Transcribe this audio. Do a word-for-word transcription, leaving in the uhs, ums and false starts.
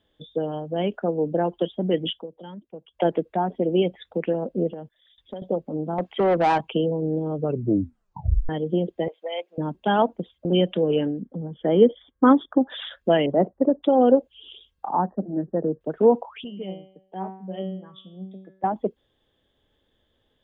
uz veikalu, braukt ar sabiedrisko transportu. Tātad tās ir vietas, kur ir sastopami daudz cilvēki un varbūt arī iespējas veicināt telpas, lietojam sejas masku vai respiratoru. Atceramies arī par roku higiēnu, telpu veicināšanu. Tas ir